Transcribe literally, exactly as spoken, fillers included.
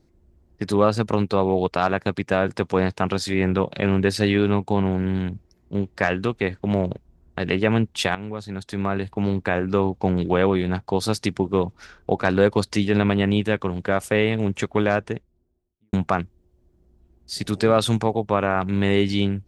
Si tú vas de pronto a Bogotá, a la capital, te pueden estar recibiendo en un desayuno con un, un caldo que es como, ahí le llaman changua, si no estoy mal, es como un caldo con huevo y unas cosas tipo, co- o caldo de costilla en la mañanita con un café, un chocolate, un pan. Si tú te vas un poco para Medellín,